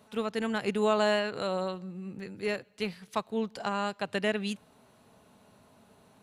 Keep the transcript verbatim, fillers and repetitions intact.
studovat jenom na I D U, ale je těch fakult a kateder víc.